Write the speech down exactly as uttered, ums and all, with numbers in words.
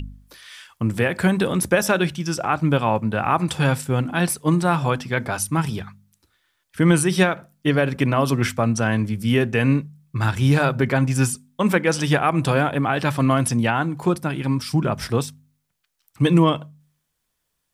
Und wer könnte uns besser durch dieses atemberaubende Abenteuer führen als unser heutiger Gast Maria? Ich bin mir sicher, ihr werdet genauso gespannt sein wie wir, denn Maria begann dieses unvergessliche Abenteuer im Alter von neunzehn Jahren, kurz nach ihrem Schulabschluss. Mit nur